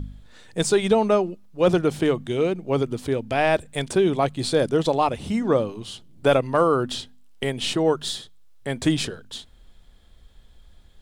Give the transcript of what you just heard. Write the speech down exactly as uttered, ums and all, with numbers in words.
And so you don't know whether to feel good, whether to feel bad. And two, like you said, there's a lot of heroes that emerge in shorts and T-shirts.